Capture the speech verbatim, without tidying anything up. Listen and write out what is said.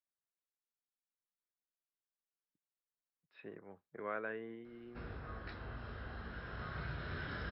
Sí, po, igual ahí